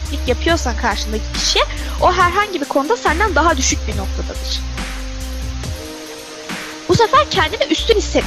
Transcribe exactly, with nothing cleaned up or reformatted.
yapıyorsan karşındaki kişiye, o herhangi bir konuda senden daha düşük bir noktadadır. Bu sefer kendini üstün hissetmek